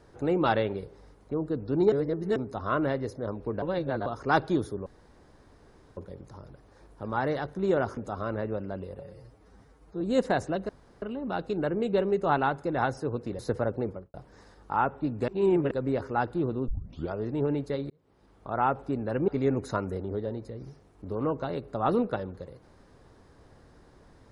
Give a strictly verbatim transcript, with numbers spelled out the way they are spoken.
नहीं मारेंगे, क्योंकि दुनिया जब इम्तहान है जिसमें हमको अखलाकी उसूलों का इम्तहान है, हमारे अकली और इम्तहान है जो अल्लाह ले रहे हैं। तो ये फैसला कर लें, बाकी नरमी गर्मी तो हालात के लिहाज से होती रहे, उससे फ़र्क नहीं पड़ता। आपकी गर्मी में कभी अखलाकी हदूद जायज़ नहीं होनी चाहिए और आपकी नरमी के लिए नुकसानदेह नहीं हो जानी चाहिए। दोनों का एक तवाज़ुन कायम करें।